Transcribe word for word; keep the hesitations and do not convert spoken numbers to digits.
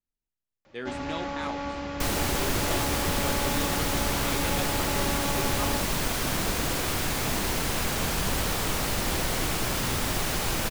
There is no out.